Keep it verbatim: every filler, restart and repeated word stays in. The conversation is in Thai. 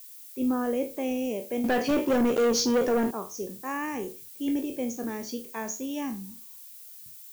ติมอร์เลสเตเป็นประเทศเดียวในเอเชียตะวันออกเฉียงใต้ที่ไม่ได้เป็นสมาชิกอาเซียน